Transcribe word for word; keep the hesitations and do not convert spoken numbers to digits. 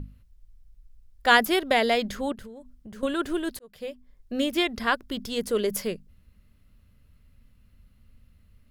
কাজের বেলায় ঢু ঢু, ঢুলুঢুলু চোখে নিজের ঢাক পিটিয়ে চলেছে।